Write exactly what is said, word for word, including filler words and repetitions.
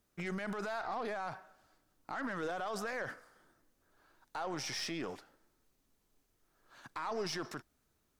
You remember that? Oh, yeah. I remember that. I was there. I was your shield. I was your protection.